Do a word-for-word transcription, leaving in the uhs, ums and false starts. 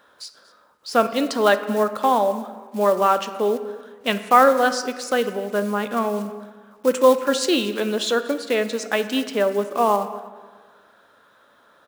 some intellect more calm, more logical, and far less excitable than my own, which will perceive in the circumstances I detail with awe,